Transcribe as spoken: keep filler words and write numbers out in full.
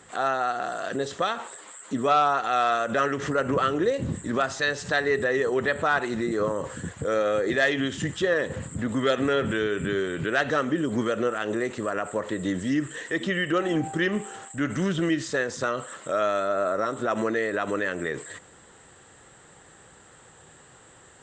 euh, n'est-ce pas, il va euh, dans le Fuladu anglais, il va s'installer d'ailleurs. Au départ, il, est, euh, il a eu le soutien du gouverneur de, de, de la Gambie, le gouverneur anglais qui va l'apporter des vivres et qui lui donne une prime de douze mille cinq cents euh, rentes, la monnaie, la monnaie anglaise.